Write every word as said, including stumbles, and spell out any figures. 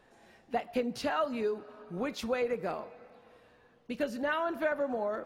that can tell you which way to go. Because now and forevermore,